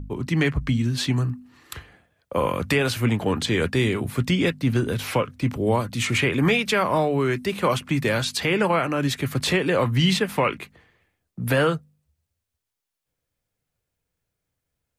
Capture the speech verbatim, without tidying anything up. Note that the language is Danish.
de er med på beatet, Simon. Og det er der selvfølgelig en grund til, og det er jo fordi, at de ved, at folk de bruger de sociale medier, og øh, det kan også blive deres talerør, når de skal fortælle og vise folk, hvad